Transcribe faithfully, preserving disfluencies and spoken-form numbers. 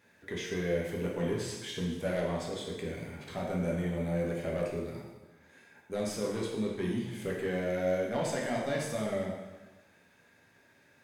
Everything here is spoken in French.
que je fais, fais de la police. J'étais militaire avant ça, ça fait que une trentaine d'années en arrière de la cravate là, dans, dans le service pour notre pays. Fait que, euh, non, cinquante ans, c'est un...